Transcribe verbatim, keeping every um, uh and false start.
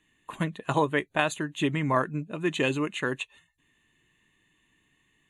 going to elevate Pastor Jimmy Martin of the Jesuit Church